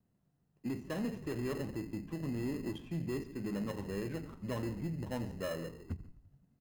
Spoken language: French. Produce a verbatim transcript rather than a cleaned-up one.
Les scènes extérieures ont été tournées au sud-est de la Norvège, dans le Gudbrandsdal.